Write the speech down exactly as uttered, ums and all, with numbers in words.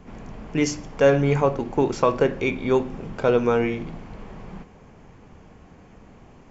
please tell me how to cook Salted Egg Yolk Calamari